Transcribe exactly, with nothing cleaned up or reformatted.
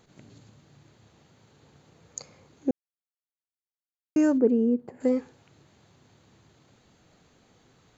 видео бритвы